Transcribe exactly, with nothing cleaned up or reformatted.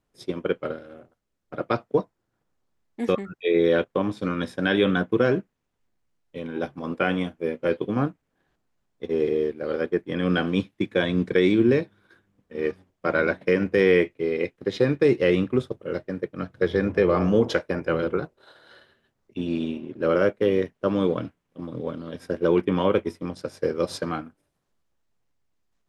siempre para, para Pascua, uh-huh. donde actuamos en un escenario natural, en las montañas de acá de Tucumán. Eh, la verdad que tiene una mística increíble eh, para la gente que es creyente, e incluso para la gente que no es creyente, va mucha gente a verla. Y la verdad que está muy bueno, está muy bueno. Esa es la última obra que hicimos hace dos semanas.